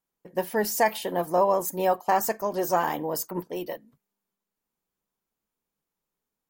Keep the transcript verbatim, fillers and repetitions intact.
The first section of Lowell's neoclassical design was completed.